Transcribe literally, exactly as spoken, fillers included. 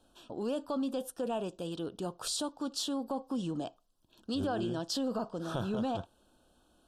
植え込みで作られている緑色中国夢、緑の中国の夢、